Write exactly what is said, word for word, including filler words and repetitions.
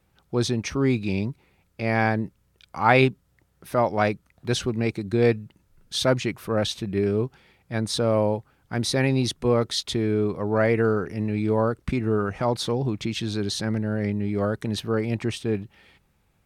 was intriguing, and I felt like this would make a good subject for us to do. And so I'm sending these books to a writer in New York, Peter Heltzel, who teaches at a seminary in New York and is very interested